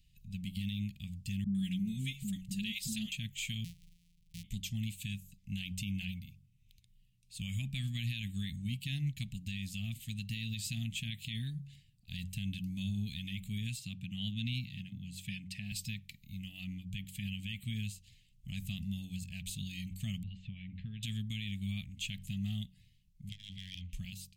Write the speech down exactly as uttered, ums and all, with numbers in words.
the beginning of Dinner and a Movie from today's Soundcheck show, April twenty-fifth, nineteen ninety. So I hope everybody had a great weekend, couple days off for the daily Soundcheck here. I attended Mo and Aqueous up in Albany, and it was fantastic. You know, I'm a big fan of Aqueous, but I thought Mo was absolutely incredible. So I encourage everybody to go out and check them out. Very, very impressed.